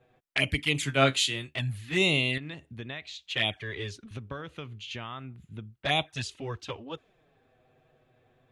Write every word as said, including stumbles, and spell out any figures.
epic introduction, and then the next chapter is the birth of John the Baptist foretold. What